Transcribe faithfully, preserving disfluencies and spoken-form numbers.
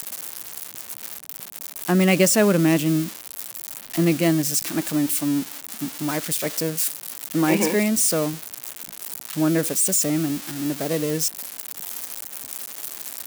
I mean, I guess I would imagine, and again, this is kind of coming from my perspective and my mm-hmm. experience, so I wonder if it's the same, and, and I bet it is.